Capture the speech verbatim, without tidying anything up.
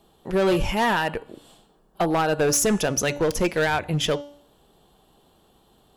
really had a lot of those symptoms. Like, we'll take her out and she'll